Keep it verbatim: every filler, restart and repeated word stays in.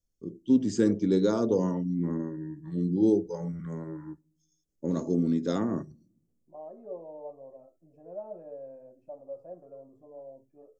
tu ti senti legato a un, a un luogo, a una, a una comunità? Ma io allora, in generale, diciamo da sempre, da quando sono più,